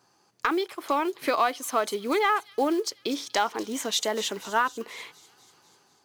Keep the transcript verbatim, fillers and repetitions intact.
Am Mikrofon für euch ist heute Julia und ich darf an dieser Stelle schon verraten,